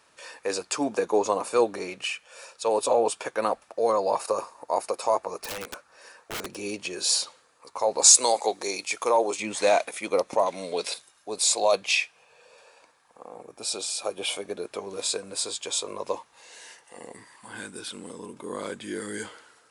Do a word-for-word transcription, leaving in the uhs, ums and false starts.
is a tube that goes on a fill gauge, so it's always picking up oil off the off the top of the tank where the gauge is. It's called a snorkel gauge. You could always use that if you got a problem with with sludge. Uh, but this is, I just figured to throw this in. This is just another. Um, I had this in my little garage area.